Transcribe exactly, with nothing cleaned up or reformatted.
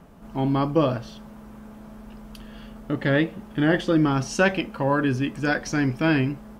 on my bus. Okay, and actually my second card is the exact same thing.